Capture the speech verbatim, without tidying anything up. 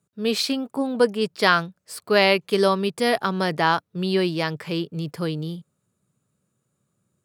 ꯃꯤꯁꯤꯡ ꯀꯨꯡꯕꯒꯤ ꯆꯥꯡ square kilometre ꯑꯃꯗ ꯃꯤꯑꯣꯏ ꯌꯥꯡꯈꯩ ꯅꯤꯊꯣꯢꯅꯤ꯫